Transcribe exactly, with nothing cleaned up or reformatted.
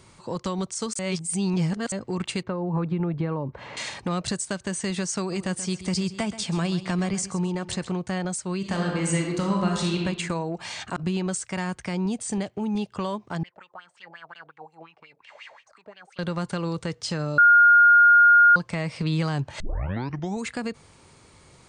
o tom, co se zní určitou hodinu dělo. No a představte si, že jsou i tací, kteří teď mají kamery z komína přepnuté na svoji televizi, u toho vaří, pečou, aby jim zkrátka nic neuniklo a nepropásli skupina sledovatelů teď velké chvíle. Bohužka vy...